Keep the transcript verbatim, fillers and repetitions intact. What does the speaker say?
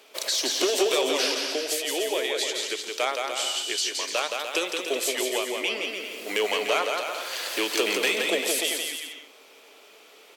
Se o povo gaúcho confiou a estes deputados este mandato, tanto confiou a mim o meu mandato, eu também confio